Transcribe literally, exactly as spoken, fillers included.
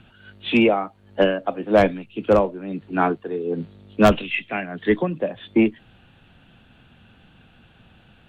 sia eh, a Betlemme che però ovviamente in altre, in altre città, in altri contesti.